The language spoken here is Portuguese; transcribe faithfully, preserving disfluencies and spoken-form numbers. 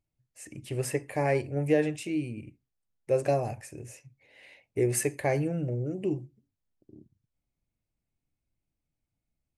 E que você cai, uma viajante das galáxias, assim. E aí você cai em um mundo